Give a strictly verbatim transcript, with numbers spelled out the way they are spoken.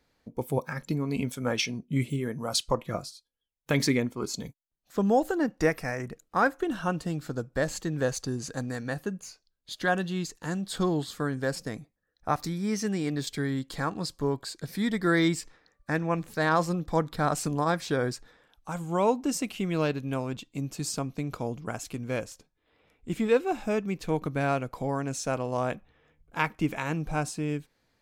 before acting on the information you hear in Rust podcasts. Thanks again for listening. For more than a decade, I've been hunting for the best investors and their methods, strategies, and tools for investing. After years in the industry, countless books, a few degrees, and one thousand podcasts and live shows, I've rolled this accumulated knowledge into something called Rask Invest. If you've ever heard me talk about a core and a satellite, active and passive,